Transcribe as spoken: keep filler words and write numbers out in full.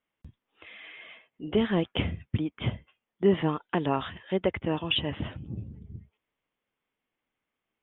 Derek Plitt devint alors rédacteur en chef.